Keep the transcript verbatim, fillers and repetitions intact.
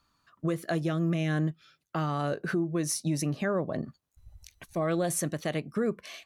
with a young man uh, who was using heroin. Far less sympathetic group.